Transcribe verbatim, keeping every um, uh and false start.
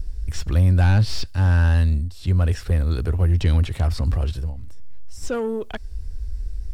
explain that, and you might explain a little bit what you're doing with your capstone project at the moment. So